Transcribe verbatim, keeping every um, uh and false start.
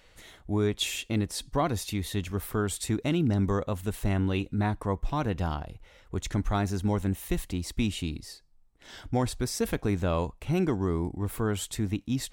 which in its broadest usage refers to any member of the family Macropodidae, which comprises more than fifty species. More specifically, though, kangaroo refers to the eastern